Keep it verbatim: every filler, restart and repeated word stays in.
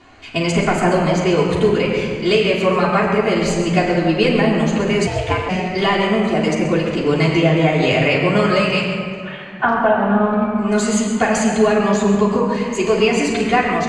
En este pasado mes de octubre, Leire forma parte del Sindicato de Vivienda y nos puede explicar la denuncia de este colectivo en el día de ayer. Bueno, Leire, ah, no sé si para situarnos un poco, si podrías explicarnos